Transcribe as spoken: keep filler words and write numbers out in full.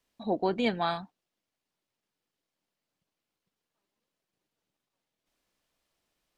火锅店吗？